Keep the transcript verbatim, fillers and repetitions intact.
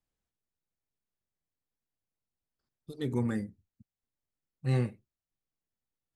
نجومية. امم